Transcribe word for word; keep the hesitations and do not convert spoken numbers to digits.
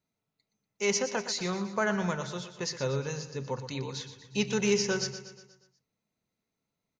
Es atracción para numerosos pescadores deportivos y turistas